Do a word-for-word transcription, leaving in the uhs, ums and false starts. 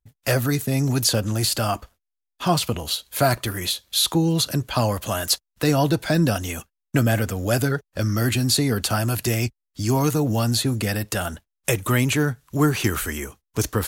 everything would suddenly stop. Hospitals, factories, schools, and power plants, they all depend on you. No matter the weather, emergency, or time of day, you're the ones who get it done. At Grainger, we're here for you with professional